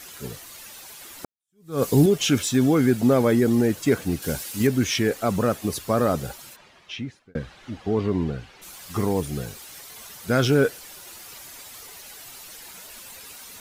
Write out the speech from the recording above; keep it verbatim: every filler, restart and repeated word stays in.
Отсюда лучше всего видна военная техника, едущая обратно с парада. Чистая, ухоженная, грозная. Даже...